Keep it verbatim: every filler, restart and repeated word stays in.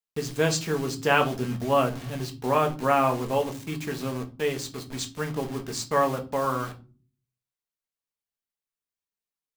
His vesture was dabbled in blood, and his broad brow, with all the features of a face, was besprinkled with the scarlet horror.